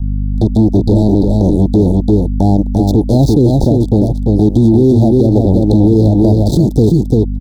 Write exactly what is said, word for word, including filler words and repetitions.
do the down and down and do and do. Um, and to answer that question, do you really have to have a, do you really have to have a,